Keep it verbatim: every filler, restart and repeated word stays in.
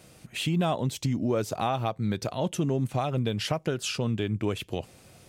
China und die U S A haben mit autonom fahrenden Shuttles schon den Durchbruch.